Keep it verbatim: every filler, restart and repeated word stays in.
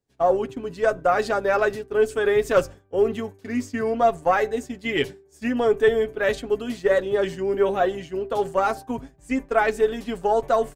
ao último dia da janela de transferências, onde o Criciúma vai decidir se mantém o empréstimo do Gerinha Júnior aí junto ao Vasco, se traz ele de volta ao